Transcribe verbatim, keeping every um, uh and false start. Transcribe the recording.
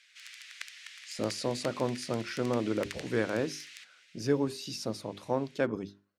cinq cent cinquante-cinq chemin de la Prouveiresse, zéro six, cinq cent trente Cabris